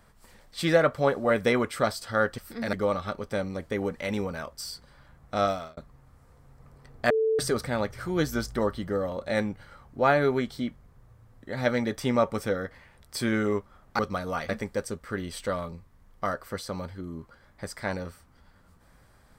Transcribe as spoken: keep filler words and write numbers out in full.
she's at a point where they would trust her to mm-hmm. and go on a hunt with them like they would anyone else. Uh, at first it was kind of like, who is this dorky girl, and why do we keep having to team up with her to with my life? I think that's a pretty strong arc for someone who has kind of